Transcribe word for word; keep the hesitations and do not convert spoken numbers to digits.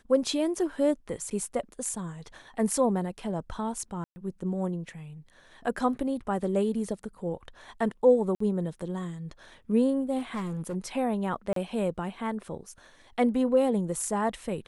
When Chienzo heard this, he stepped aside and saw Menechella pass by with the mourning train, accompanied by the ladies of the court and all the women of the land, wringing their hands and tearing out their hair by handfuls, and bewailing the sad fate